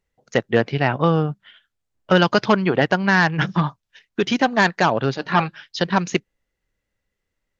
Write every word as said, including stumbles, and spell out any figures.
เจ็ดเดือนที่แล้วเออเออเราก็ทนอยู่ได้ตั้งนานเนาะคือที่ทำงานเก่าเธอฉันทำฉันทำสิบ